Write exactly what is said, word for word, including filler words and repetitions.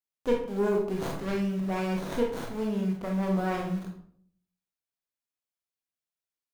Thick rope is strained by a ship swinging from her mind.